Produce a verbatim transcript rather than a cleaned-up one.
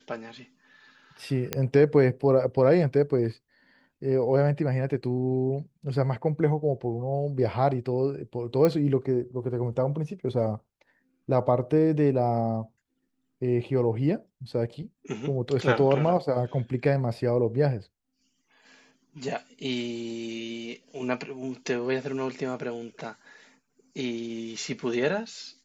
España, sí. Sí, entonces pues por, a- por ahí, entonces pues eh, obviamente imagínate tú, o sea, más complejo como por uno viajar y todo, eh, por todo eso y lo que, lo que te comentaba un principio, o sea, la parte de la eh, geología, o sea, aquí, Ujú, como todo está claro, todo armado, o claro. sea, complica demasiado los viajes. Ya, y una, pre- te voy a hacer una última pregunta. Y si pudieras,